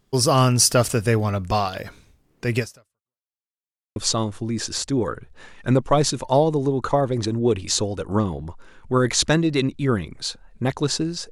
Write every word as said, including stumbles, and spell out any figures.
on stuff that they want to buy. They get stuff of San Felice's steward, and the price of all the little carvings in wood he sold at Rome were expended in earrings, necklaces,